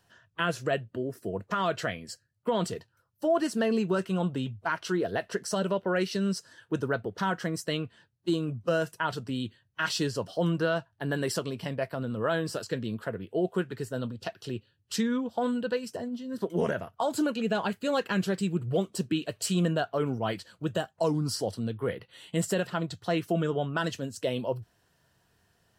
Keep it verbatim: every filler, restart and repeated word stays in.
as Red Bull Ford powertrains. Granted, Ford is mainly working on the battery electric side of operations, with the Red Bull powertrains thing being birthed out of the ashes of Honda, and then they suddenly came back on their own, so that's going to be incredibly awkward because then there'll be technically two Honda-based engines, but whatever. Ultimately, though, I feel like Andretti would want to be a team in their own right with their own slot on the grid, instead of having to play Formula One management's game of